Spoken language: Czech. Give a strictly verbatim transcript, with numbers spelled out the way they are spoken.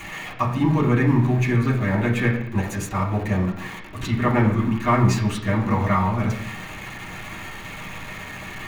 A tým pod vedením kouče Josefa Jandače nechce stát bokem. V přípravném utkání s Ruskem prohrál